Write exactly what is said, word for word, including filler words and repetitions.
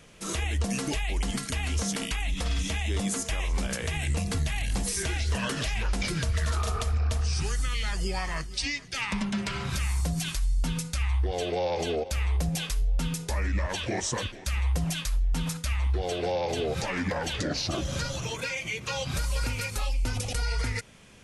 Colectivo Oriente Music y D J Scarlett. Suena la guarachita. Wow, wow. Baila cosa. Wow, wow. Baila cosa.